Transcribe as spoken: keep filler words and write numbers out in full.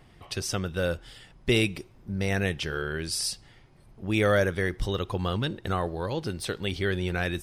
to some of the big managers, we are at a very political moment in our world, and certainly here in the United